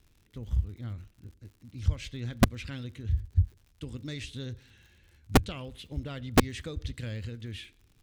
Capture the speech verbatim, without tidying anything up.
toch, ja, die gasten hebben waarschijnlijk uh, toch het meeste betaald om daar die bioscoop te krijgen. Dus